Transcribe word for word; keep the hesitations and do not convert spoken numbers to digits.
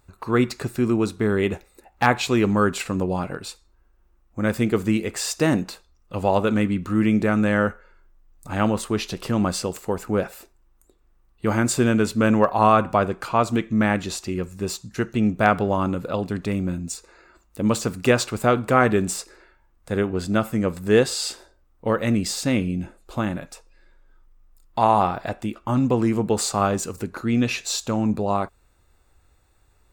the great Cthulhu was buried, actually emerged from the waters. When I think of the extent of all that may be brooding down there, I almost wish to kill myself forthwith. Johansen and his men were awed by the cosmic majesty of this dripping Babylon of elder daemons that must have guessed without guidance that it was nothing of this or any sane planet. Awe at the unbelievable size of the greenish stone block